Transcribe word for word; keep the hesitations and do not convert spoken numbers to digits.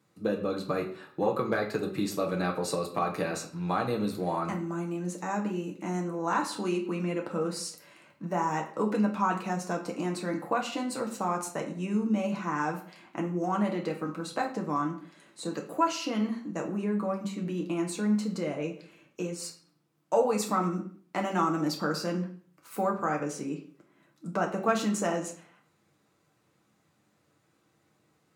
Bedbugs Bite. Welcome back to the Peace, Love, and Applesauce podcast. My name is Juan. And my name is Abby. And last week we made a post that opened the podcast up to answering questions or thoughts that you may have and wanted a different perspective on. So the question that we are going to be answering today is always from an anonymous person for privacy. But the question says,